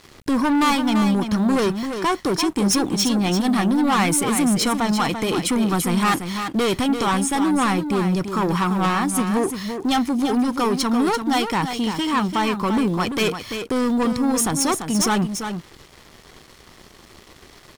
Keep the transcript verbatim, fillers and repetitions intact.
Từ hôm nay, ngày mùng một tháng mười, các tổ chức tín dụng chi nhánh ngân hàng nước ngoài sẽ dừng cho vay ngoại tệ chung và dài hạn để thanh toán ra nước ngoài tiền nhập khẩu hàng hóa, dịch vụ nhằm phục vụ nhu cầu trong nước ngay cả khi khách hàng vay có đủ ngoại tệ từ nguồn thu sản xuất kinh doanh.